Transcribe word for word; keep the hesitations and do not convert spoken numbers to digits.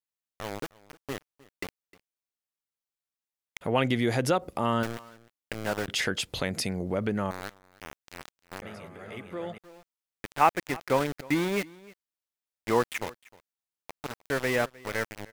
I want to give you a heads up on another church planting webinar in April. The topic is going to be your choice. Put a survey up, whatever you